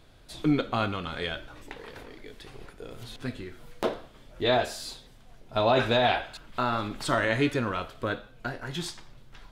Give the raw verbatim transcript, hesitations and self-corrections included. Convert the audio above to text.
No, uh, no, not yet. Yeah, you go take a look at those. Thank you. Yes, I like that. Um, sorry, I hate to interrupt, but I, I just,